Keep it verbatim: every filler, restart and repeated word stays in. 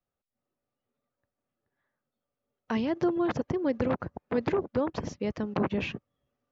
а я думаю что ты мой друг мой друг дом со светом будешь